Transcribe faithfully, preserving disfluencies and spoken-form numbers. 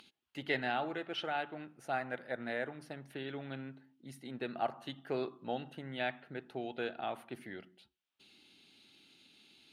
Die genauere Beschreibung seiner Ernährungsempfehlungen ist in dem Artikel Montignac-Methode aufgeführt.